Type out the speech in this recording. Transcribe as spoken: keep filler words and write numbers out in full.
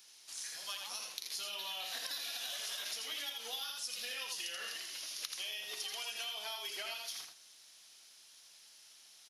Oh my God. So, uh, so we got lots of nails here, and if you want to know how we got